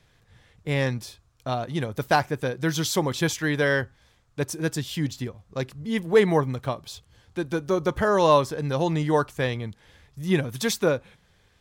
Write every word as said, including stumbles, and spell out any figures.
And, uh, you know, the fact that the, there's just so much history there, that's that's a huge deal. Like, way more than the Cubs. The, the, the, the parallels and the whole New York thing and, you know, just the